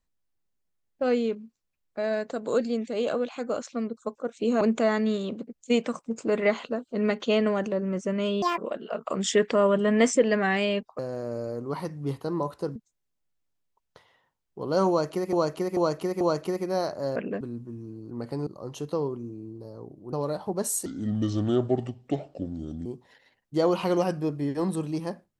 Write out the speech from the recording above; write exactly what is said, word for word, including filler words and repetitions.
طيب. آه طب قولي انت ايه اول حاجة اصلا بتفكر فيها وانت يعني بتبتدي تخطط للرحلة؟ المكان ولا الميزانية ولا الأنشطة ولا الناس اللي معاك؟ آه، الواحد بيهتم اكتر. والله هو كده كده هو كده كده هو كده كده هو كده كده آه، ولا بال- بالمكان الانشطه وال واللي هو رايحه، بس الميزانية برضو بتحكم يعني. دي اول حاجه الواحد بي- بينظر ليها.